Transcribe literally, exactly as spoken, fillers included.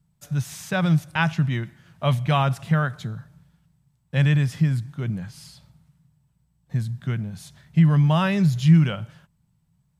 the seventh attribute of God's character, and it is his goodness. His goodness. He reminds Judah